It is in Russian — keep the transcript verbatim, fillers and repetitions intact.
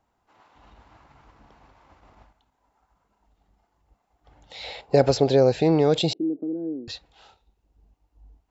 Я посмотрела фильм, мне очень сильно понравилось.